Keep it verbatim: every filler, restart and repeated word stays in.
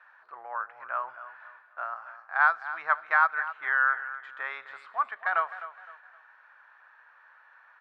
the Lord, you know. Uh, as we have gathered here today, just want to kind of